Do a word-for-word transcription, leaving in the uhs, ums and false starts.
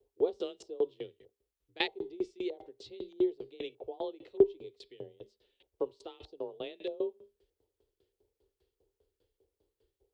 Wes Unseld Junior Back in D C after ten years of gaining quality coaching experience from stops in Orlando,